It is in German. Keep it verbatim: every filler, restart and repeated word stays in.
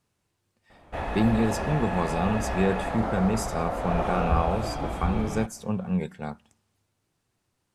Wegen ihres Ungehorsams wird Hypermestra von Danaos gefangen gesetzt und angeklagt.